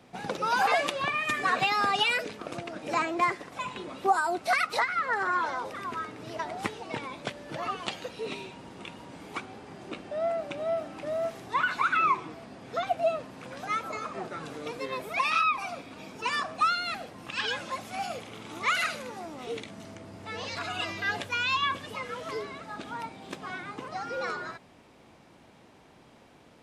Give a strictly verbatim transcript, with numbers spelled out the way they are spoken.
老六呀，蓝的，往他跳。快点，大声，在这边是小刚，哎，不是，啊，好塞呀，不想喝，有点。